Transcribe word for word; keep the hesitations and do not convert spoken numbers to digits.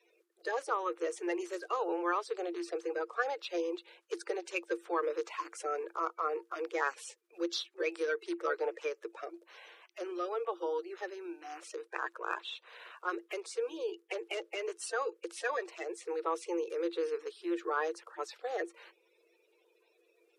does all of this, and then he says, oh, and we're also going to do something about climate change. It's going to take the form of a tax on uh, on, on gas, which regular people are going to pay at the pump. And lo and behold, you have a massive backlash. Um, and to me, and, and, and it's so it's so intense, and we've all seen the images of the huge riots across France.